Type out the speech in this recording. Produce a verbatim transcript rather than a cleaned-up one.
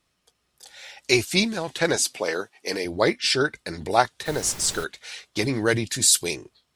A female tennis player in a white shirt and black tennis skirt getting ready to swing